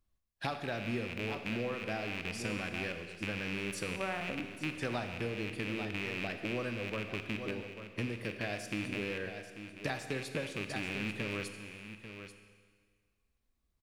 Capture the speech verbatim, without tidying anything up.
how could I be of more, more value than somebody else? You know what I mean? So right. to like building community and like wanting to work with people in the capacities where that's their specialty and you can respect